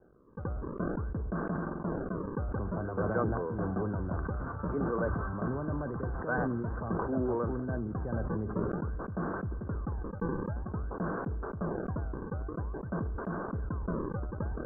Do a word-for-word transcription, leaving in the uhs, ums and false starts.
intellect, fast, cool, and